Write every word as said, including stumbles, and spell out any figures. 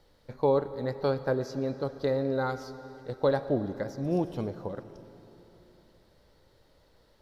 mejor en estos establecimientos que en las escuelas públicas, mucho mejor.